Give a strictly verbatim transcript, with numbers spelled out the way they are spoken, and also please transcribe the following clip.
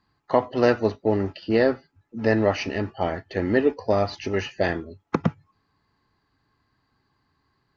Kopelev was born in Kiev, then Russian Empire, to a middle-class Jewish family.